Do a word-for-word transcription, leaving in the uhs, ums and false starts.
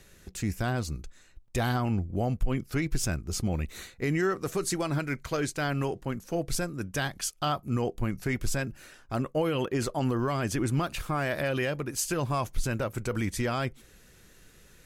two thousand, down one point three percent this morning. In Europe, the F T S E one hundred closed down zero point four percent, the DAX up zero point three percent, and oil is on the rise. It was much higher earlier, but it's still half percent up for W T I.